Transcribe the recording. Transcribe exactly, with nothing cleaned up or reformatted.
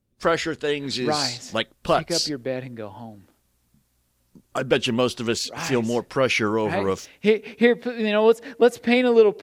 pressure things is Rise. like putts. Pick up your bed and go home. I bet you most of us Rise. feel more pressure over right? a. Here, here, you know, let's let's paint a little